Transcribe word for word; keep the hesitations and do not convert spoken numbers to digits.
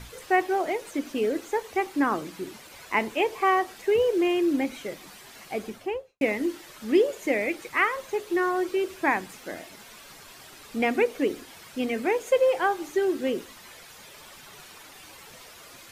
Federal Institutes of Technology, and it has three main missions: education, research, and technology transfer. Number three, University of Zurich.